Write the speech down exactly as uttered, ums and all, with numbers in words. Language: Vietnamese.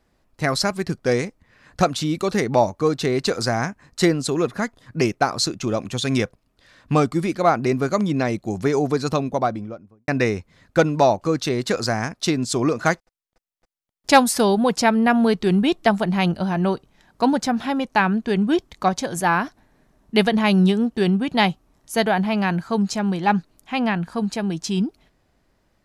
theo sát với thực tế, thậm chí có thể bỏ cơ chế trợ giá trên số lượt khách để tạo sự chủ động cho doanh nghiệp. Mời quý vị các bạn đến với góc nhìn này của vê o vê Giao thông qua bài bình luận với nhan đề cần bỏ cơ chế trợ giá trên số lượng khách. Trong số một trăm năm mươi tuyến buýt đang vận hành ở Hà Nội, có một trăm hai mươi tám tuyến buýt có trợ giá. Để vận hành những tuyến buýt này, giai đoạn hai nghìn không trăm mười lăm đến hai nghìn không trăm mười chín,